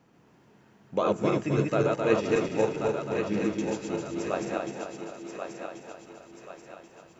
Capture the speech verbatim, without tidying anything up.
But if we think that that pleasure is what that pleasure is, it's like that.